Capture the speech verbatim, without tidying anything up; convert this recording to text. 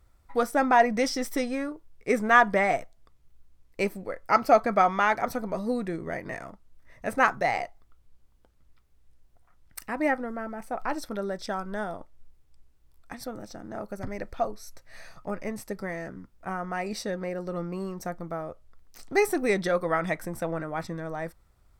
what somebody dishes to you is not bad. If we're, I'm talking about my, I'm talking about hoodoo right now. That's not bad. I be having to remind myself. I just want to let y'all know. I just want to let y'all know because I made a post on Instagram. Uh, Maisha made a little meme talking about basically a joke around hexing someone and watching their life.